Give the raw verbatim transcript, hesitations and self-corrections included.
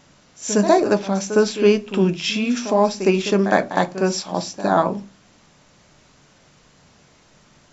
select the fastest way to G four Station Backpackers Hostel.